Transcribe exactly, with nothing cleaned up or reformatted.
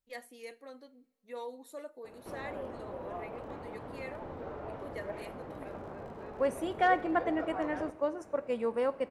y así de pronto yo uso lo que voy a usar y lo arreglo cuando yo quiero y pues ya no pierdo mucho. Pues sí, cada quien va a tener que tener sus cosas porque yo veo que